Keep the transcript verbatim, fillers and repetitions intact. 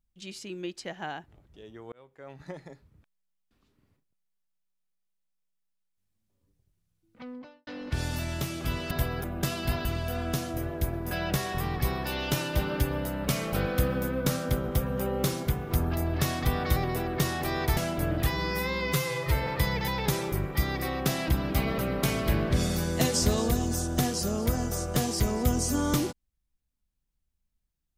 introducing me to her. Okay, you're welcome. S O S, S O S, S O S.